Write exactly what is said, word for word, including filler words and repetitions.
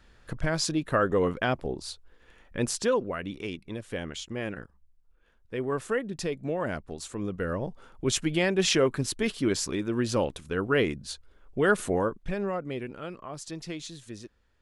capacity cargo of apples, and still Whitey ate in a famished manner. They were afraid to take more apples from the barrel, which began to show conspicuously the result of their raids. Wherefore, Penrod made an unostentatious visit